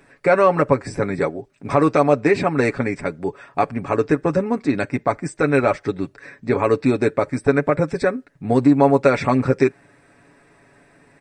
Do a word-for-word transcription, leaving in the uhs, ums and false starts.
কেন আমরা পাকিস্তানে যাব? ভারত আমার দেশ, আমরা এখানেই থাকবো। আপনি ভারতের প্রধানমন্ত্রী নাকি পাকিস্তানের রাষ্ট্রদূত যে ভারতীয়দের পাকিস্তানে পাঠাতে চান? মোদি মমতা সংঘাতের